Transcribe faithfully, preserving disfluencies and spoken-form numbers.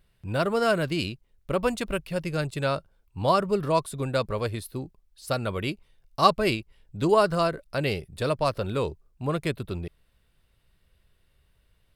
నర్మదా నది ప్రపంచ ప్రఖ్యాతిగాంచిన marble racks గుండా ప్రవహిస్తూ, సన్నబడి, ఆపై ధువాధార్ అనే జలపాతంలో మునకెత్తుతుంది.